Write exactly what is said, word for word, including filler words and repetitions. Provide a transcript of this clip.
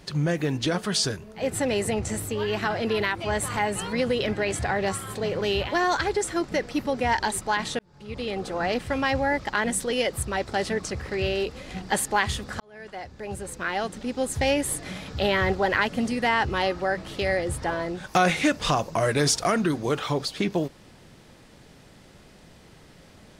Megan Jefferson. It's amazing to see how Indianapolis has really embraced artists lately. Well, I just hope that people get a splash of beauty and joy from my work. Honestly, it's my pleasure to create a splash of color that brings a smile to people's face, and when I can do that, my work here is done. A hip-hop artist, Underwood hopes people